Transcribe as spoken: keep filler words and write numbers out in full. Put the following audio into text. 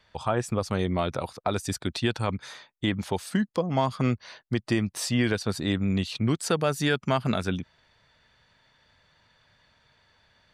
auch heißen, was wir eben halt auch alles diskutiert haben, eben verfügbar machen mit dem Ziel, dass wir es eben nicht nutzerbasiert machen, also